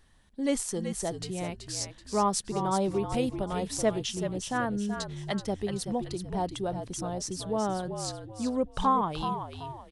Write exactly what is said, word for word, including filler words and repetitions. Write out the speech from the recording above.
"Listen," Listen said T X, grasping an ivory paper knife savagely in his hand, and tapping his blotting pad to emphasize his words. "You're a pie."